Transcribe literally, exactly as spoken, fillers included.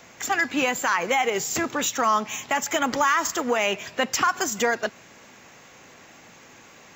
six hundred P S I, that is super strong. That's going to blast away the toughest dirt. The